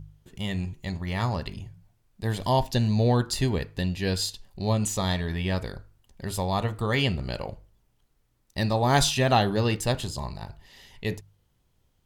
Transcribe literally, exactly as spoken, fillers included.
in in reality. There's often more to it than just one side or the other. There's a lot of gray in the middle. And The Last Jedi really touches on that. It